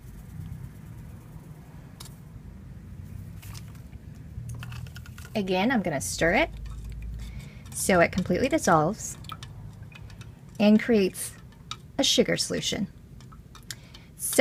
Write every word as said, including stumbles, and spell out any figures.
Again, I'm going to stir it so it completely dissolves and creates a sugar solution.